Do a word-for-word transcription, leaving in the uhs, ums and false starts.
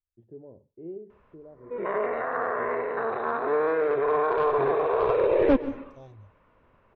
Justement, et cela répond.